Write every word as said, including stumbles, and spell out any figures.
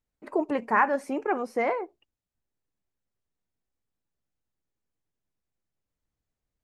Muito complicado assim pra você?